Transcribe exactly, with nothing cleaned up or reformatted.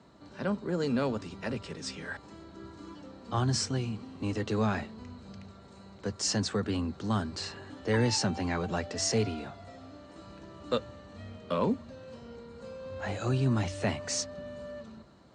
I don't really know what the etiquette is here. Honestly, neither do I. But since we're being blunt, there is something I would like to say to you. Uh, oh? I owe you my thanks.